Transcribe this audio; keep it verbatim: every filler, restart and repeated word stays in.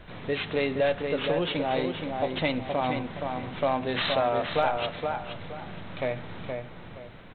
Basically, that's the solution I obtained from from this uh, flash. Okay. Okay.